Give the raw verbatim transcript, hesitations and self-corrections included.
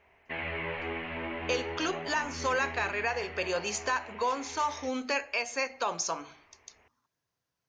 El club lanzó la carrera del periodista Gonzo Hunter S. Thompson.